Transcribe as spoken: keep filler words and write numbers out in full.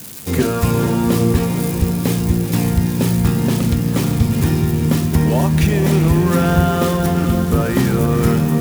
Go. Walking around by your